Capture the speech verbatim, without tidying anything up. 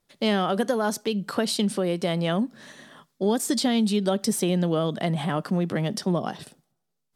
Now, I've got the last big question for you, Danielle. What's the change you'd like to see in the world and how can we bring it to life?